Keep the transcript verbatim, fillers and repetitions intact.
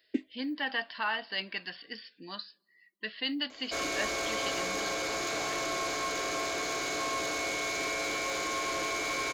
Hinter der Talsenke des Isthmus befindet sich die östliche Insel.